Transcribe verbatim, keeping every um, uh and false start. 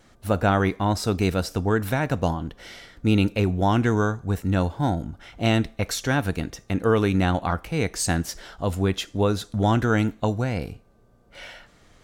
Vagari also gave us the word vagabond, meaning a wanderer with no home, and extravagant, an early, now archaic sense of which was wandering away.